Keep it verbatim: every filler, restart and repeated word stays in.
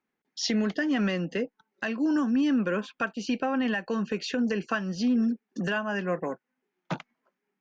Simultáneamente, algunos miembros participaban en la confección del fanzine "Drama del horror".